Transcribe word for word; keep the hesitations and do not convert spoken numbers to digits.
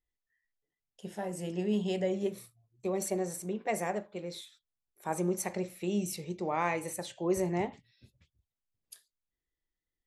que faz ele. E o enredo aí tem umas cenas assim bem pesadas, porque eles fazem muito sacrifício, rituais, essas coisas, né?